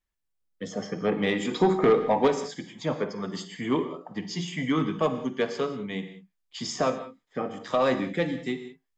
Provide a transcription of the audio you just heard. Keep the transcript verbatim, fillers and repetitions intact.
Mais ça, c'est vrai. Mais je trouve que, en vrai, c'est ce que tu dis. En fait, on a des studios, des petits studios de pas beaucoup de personnes, mais qui savent faire du travail de qualité.